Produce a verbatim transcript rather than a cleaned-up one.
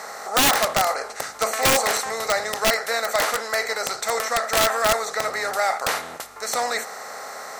rap about it. The flow so smooth, I knew right then if I couldn't make it as a tow truck driver, I was gonna be a rapper. This only